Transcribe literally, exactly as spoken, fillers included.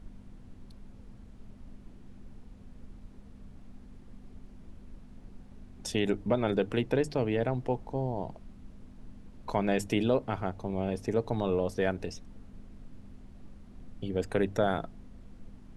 Sí, el- bueno, el de Play tres todavía era un poco con estilo, ajá, como estilo como los de antes. Y ves que ahorita